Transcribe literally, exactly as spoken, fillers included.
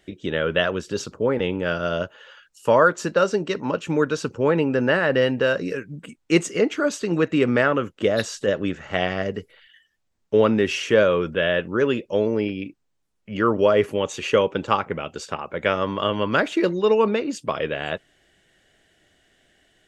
you know, that was disappointing. Uh, farts, it doesn't get much more disappointing than that. And uh, it's interesting with the amount of guests that we've had on this show that really only your wife wants to show up and talk about this topic. Um, um, I'm actually a little amazed by that.